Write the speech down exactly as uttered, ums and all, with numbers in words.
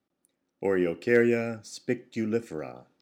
Oriocarya spictulifera.